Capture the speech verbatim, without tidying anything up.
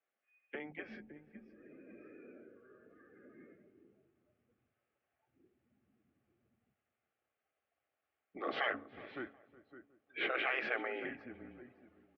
¿En qué se... en qué se... No sé, sí, yo ya hice mi...